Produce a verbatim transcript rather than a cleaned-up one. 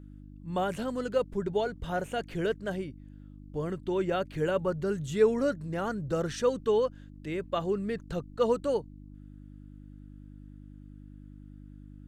माझा मुलगा फुटबॉल फारसा खेळत नाही, पण तो या खेळाबद्दल जेवढं ज्ञान दर्शवतो ते पाहून मी थक्क होतो.